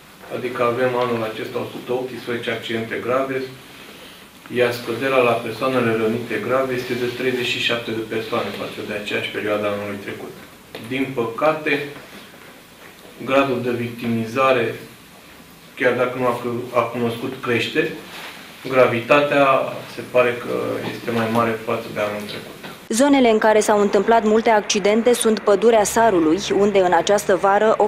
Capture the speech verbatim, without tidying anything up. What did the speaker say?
adică avem anul acesta o sută optsprezece accidente grave, iar scăderea la persoanele rănite grave este de treizeci și șapte de persoane față de aceeași perioadă anului trecut. Din păcate, gradul de victimizare, chiar dacă nu a cunoscut creșteri, gravitatea se pare că este mai mare față de anul trecut. Zonele în care s-au întâmplat multe accidente sunt pădurea Sarului, unde în această vară